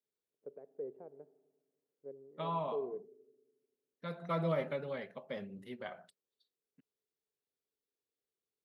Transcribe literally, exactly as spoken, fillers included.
stagflation นะเงินก็ก็ก็ด้วยก็ด้วยก็เป็นที่แบบ